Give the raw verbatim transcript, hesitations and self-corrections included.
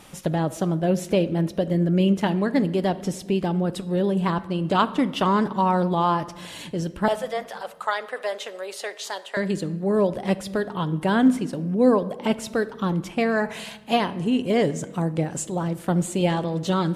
about some of those statements, but in the meantime, we're going to get up to speed on what's really happening. Doctor John R. Lott is the president of Crime Prevention Research Center. He's a world expert on guns. He's a world expert on terror, and he is our guest live from Seattle. John,